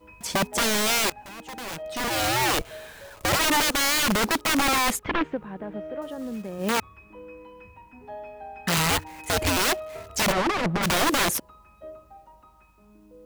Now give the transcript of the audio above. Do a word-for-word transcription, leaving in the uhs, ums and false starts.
진짜 봐주고 왔죠. 우리 엄마가 누구 때문에 스트레스 받아서 쓰러졌는데. 아, 세태, 지금 뭐 너무